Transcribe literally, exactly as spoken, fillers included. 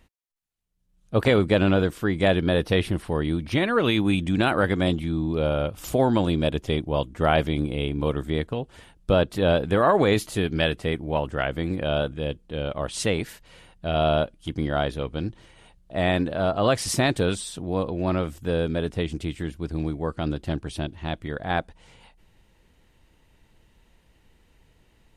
Okay, we've got another free guided meditation for you. Generally, we do not recommend you uh, formally meditate while driving a motor vehicle, but uh, there are ways to meditate while driving uh, that uh, are safe, uh, keeping your eyes open. And uh, Alexa Santos, w- one of the meditation teachers with whom we work on the ten percent Happier app,